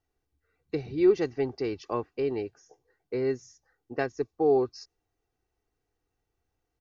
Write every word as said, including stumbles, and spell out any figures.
A huge advantage of Enix is that supports